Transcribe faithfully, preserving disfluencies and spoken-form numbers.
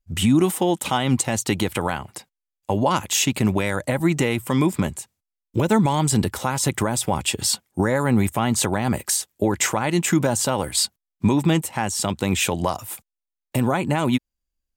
beautiful, time-tested gift around. A watch she can wear every day for movement. Whether mom's into classic dress watches, rare and refined ceramics, or tried-and-true bestsellers, Movement has something she'll love. And right now, you